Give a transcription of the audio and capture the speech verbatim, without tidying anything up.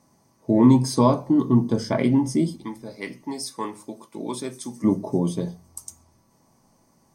Honigsorten unterscheiden sich im Verhältnis von Fructose zu Glucose.